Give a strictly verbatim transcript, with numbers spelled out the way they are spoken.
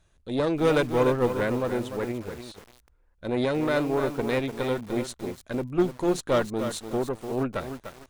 A young girl had borrowed her grandmother's wedding dress, and a young man wore a canary-colored waistcoat and a blue coastguardman's coat of old time.